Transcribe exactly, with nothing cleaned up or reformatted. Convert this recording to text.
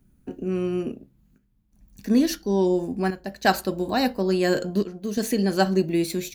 книжку, в мене так часто буває, коли я дуже сильно заглиблююсь у